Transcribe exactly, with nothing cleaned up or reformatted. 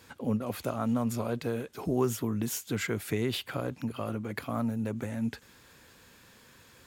und auf der anderen Seite hohe solistische Fähigkeiten, gerade bei Kran in der Band.